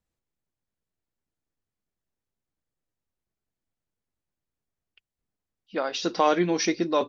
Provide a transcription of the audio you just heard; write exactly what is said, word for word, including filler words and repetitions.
Ya işte tarihin o şekilde